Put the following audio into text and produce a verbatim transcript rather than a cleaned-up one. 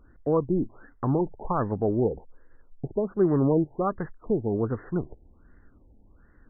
or beech, a most carvable wood, especially when one sharpest chisel was of flint.